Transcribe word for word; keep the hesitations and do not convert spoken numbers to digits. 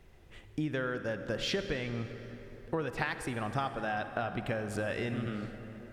either the, the shipping or the tax even on top of that, uh, because uh, in mm-hmm.